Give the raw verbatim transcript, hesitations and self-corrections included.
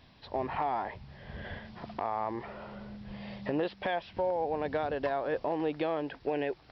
on high. Um, and this past fall when I got it out, it only gunned when it